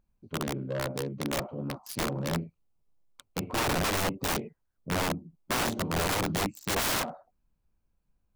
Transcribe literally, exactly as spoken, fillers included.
del, del, dell'automazione, e chiaramente um, questo servizio